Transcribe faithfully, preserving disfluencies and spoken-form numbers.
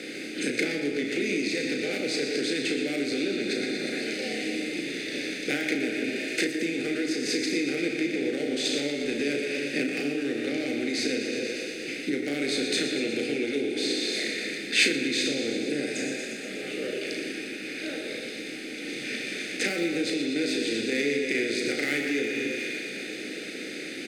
that God would be pleased. Yet the Bible said, present your bodies a living sacrifice. Back in the fifteen hundreds and sixteen hundreds, people would almost starve to death in honor of God when he said, your bodies are a temple of the Holy Ghost. Shouldn't be starving to death. Title of this message today is the idea of